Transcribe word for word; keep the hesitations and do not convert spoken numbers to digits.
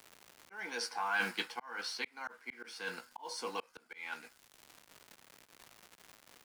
During this time, guitarist Signar Peterson also left the band.